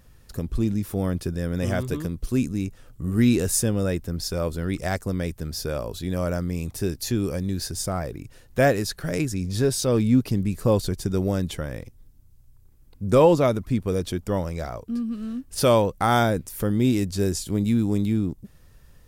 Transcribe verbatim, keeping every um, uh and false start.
completely foreign to them, and they have mm-hmm. to completely re-assimilate themselves and re-acclimate themselves, you know what I mean, to to a new society. That is crazy, just so you can be closer to the one train. Those are the people that you're throwing out. Mm-hmm. So I, for me, it just, when you when you